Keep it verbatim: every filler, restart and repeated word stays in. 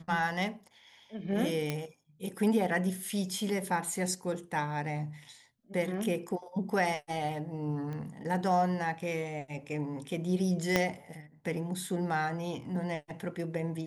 umane Mhm, e, e quindi era difficile farsi ascoltare mhm, perché comunque ehm, la donna che, che- che dirige eh, per i musulmani non è proprio ben